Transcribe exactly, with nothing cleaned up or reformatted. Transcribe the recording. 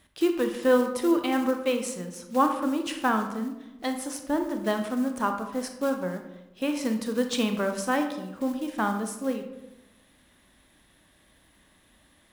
Cupid filled two amber vases, one from each fountain, and suspended them from the top of his quiver, hastened to the chamber of Psyche, whom he found asleep.